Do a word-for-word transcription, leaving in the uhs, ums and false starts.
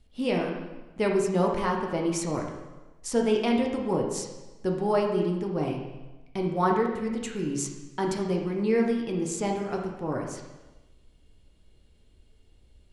Here, there was no path of any sort, so they entered the woods, the boy leading the way, and wandered through the trees until they were nearly in the center of the forest.